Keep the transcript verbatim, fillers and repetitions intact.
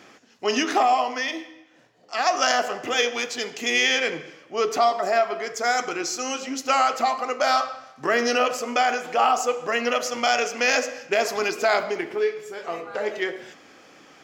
When you call me, I laugh and play with you and kid, and we'll talk and have a good time. But as soon as you start talking about bringing up somebody's gossip, bringing up somebody's mess, that's when it's time for me to click and say, oh, thank you.